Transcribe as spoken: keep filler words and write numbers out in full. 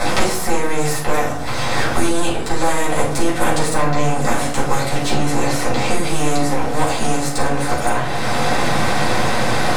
this series where we learn a deeper understanding of the work of Jesus and who he is and what he has done for us.